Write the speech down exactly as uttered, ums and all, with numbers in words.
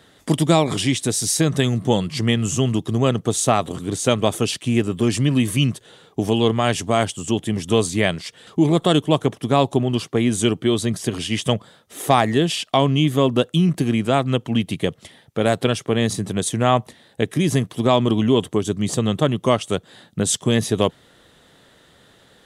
Portugal registra sessenta e um pontos, menos um do que no ano passado, regressando à fasquia de dois mil e vinte, o valor mais baixo dos últimos doze anos. O relatório coloca Portugal como um dos países europeus em que se registram falhas ao nível da integridade na política. Para a Transparência Internacional, a crise em que Portugal mergulhou depois da demissão de António Costa na sequência da